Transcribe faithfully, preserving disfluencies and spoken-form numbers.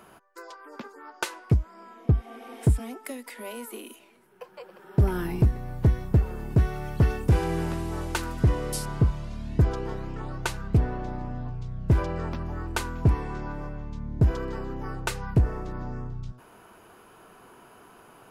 Frank go crazy. Line.